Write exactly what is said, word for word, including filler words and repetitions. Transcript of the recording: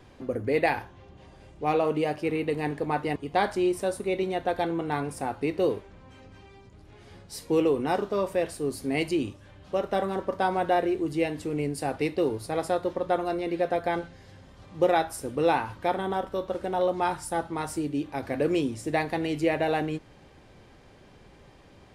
berbeda. Walau diakhiri dengan kematian Itachi, Sasuke dinyatakan menang saat itu. sepuluh. Naruto versus Neji. Pertarungan pertama dari ujian Chunin saat itu. Salah satu pertarungannya dikatakan berat sebelah karena Naruto terkenal lemah saat masih di akademi, sedangkan Neji adalah ninja